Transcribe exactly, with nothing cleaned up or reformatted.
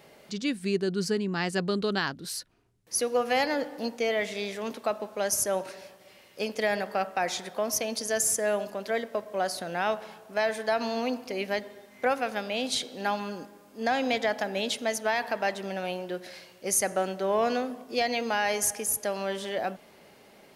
de vida dos animais abandonados. Se o governo interagir junto com a população, entrando com a parte de conscientização, controle populacional, vai ajudar muito e vai provavelmente, não, não imediatamente, mas vai acabar diminuindo esse abandono e animais que estão hoje